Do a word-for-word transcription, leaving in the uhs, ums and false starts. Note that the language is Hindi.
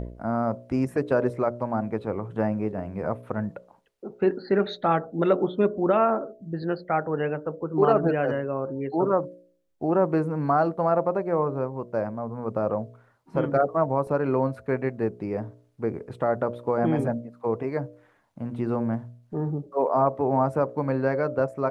तीस से चालीस लाख तो मान के चलो जाएंगे ही जाएंगे अप फ्रंट। फिर सिर्फ स्टार्ट मतलब उसमें पूरा बिजनेस स्टार्ट हो जाएगा, सब कुछ पूरा माल भी आ बिजनेस, जाएगा और ये सब। पूरा पूरा बिजनेस माल तुम्हारा पता क्या हो, होता है मैं तुम्हें बता रहा हूँ। हम्म। सरकार ना बहुत सारे लोन्स क्रेडिट देती है स्टार्टअप्स को, हम्म। एम एस एम ईज़ को, ठीक है, इन चीज़ों में। हम्म। तो आप वहाँ से आपको मिल जाएगा दस लाख